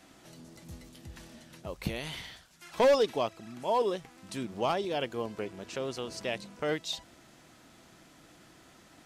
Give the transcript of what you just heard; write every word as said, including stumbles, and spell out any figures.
Okay. Holy guacamole! Dude, why you gotta go and break my Chozo statue perch?